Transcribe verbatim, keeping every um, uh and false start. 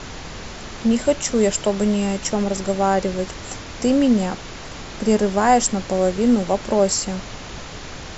Не хочу я, чтобы ни о чем разговаривать. Ты меня прерываешь наполовину в вопросе.